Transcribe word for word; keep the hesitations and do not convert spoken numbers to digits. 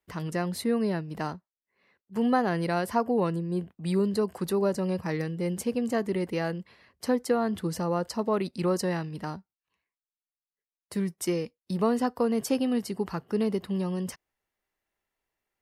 당장 수용해야 합니다. 뿐만 아니라 사고 원인 및 미온적 구조 과정에 관련된 책임자들에 대한 철저한 조사와 처벌이 이뤄져야 합니다. 둘째, 이번 사건의 책임을 지고 박근혜 대통령은